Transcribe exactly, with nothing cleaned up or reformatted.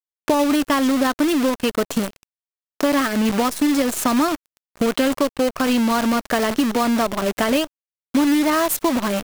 पौडेका लुगा पनि बोकेको थिएँ। तर हामी बसुन्जेलसम्म होटलको पोखरी मर्मतका लागि बन्द भएकाले म निराश पो भएँ।